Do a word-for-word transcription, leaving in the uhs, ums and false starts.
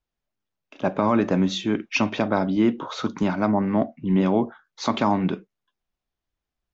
La parole est à Monsieur Jean-Pierre Barbier, pour soutenir l'amendement numéro cent quarante-deux.